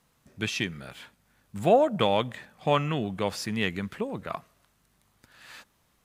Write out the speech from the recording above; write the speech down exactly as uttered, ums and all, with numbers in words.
bekymmer. Var dag har nog av sin egen plåga.